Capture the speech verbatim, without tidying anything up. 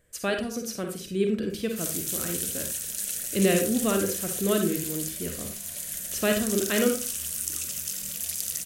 zweitausendzwanzig lebend in Tierversuchen eingesetzt. In der E U waren es fast neun Millionen Tiere. zweitausendeinundzwanzig